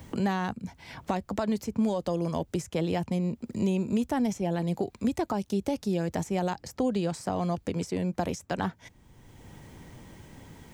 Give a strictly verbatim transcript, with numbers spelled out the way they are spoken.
nämä vaikkapa nyt sitten muotoilun opiskelijat, niin, niin mitä ne siellä, niin kuin, mitä kaikkia tekijöitä siellä studiossa on oppimisympäristönä?